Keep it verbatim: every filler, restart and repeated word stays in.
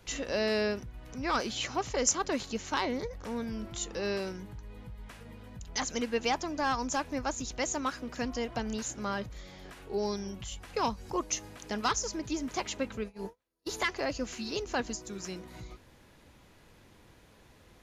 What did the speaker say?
äh, ja, ich hoffe, es hat euch gefallen und äh, lasst mir eine Bewertung da und sagt mir, was ich besser machen könnte beim nächsten Mal. Und ja, gut, dann war's das mit diesem Tech-Spec-Review. Ich danke euch auf jeden Fall fürs Zusehen.